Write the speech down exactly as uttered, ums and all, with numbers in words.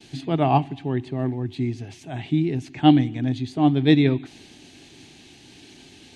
Just what an offertory to our Lord Jesus. Uh, he is coming. And as you saw in the video,